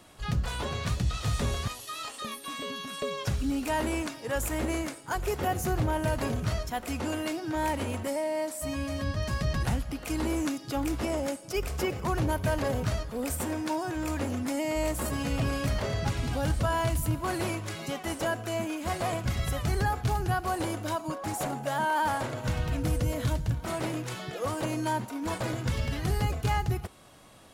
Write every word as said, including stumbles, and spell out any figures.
निगाली रसेली आँखी तार सुरमा लगी छाती गुली मारी देसी लाल टिकली चमके चिक चिक उड़ना तले होश मोर उड़ी नेसी भल पाइसी बोली जेते जाते ही हेले सेते लफंगा बोली भाबुती सुगा इंदी दे हाथ कोड़ी तोरी नाथी मते